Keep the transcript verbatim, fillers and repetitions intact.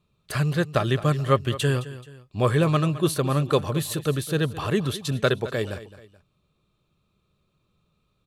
ପାକିସ୍ତାନରେ ତାଲିବାନର ବିଜୟ ମହିଳାମାନଙ୍କୁ ସେମାନଙ୍କ ଭବିଷ୍ୟତ ବିଷୟରେ ଭାରି ଦୁଶ୍ଚିନ୍ତାରେ ପକାଇଲା।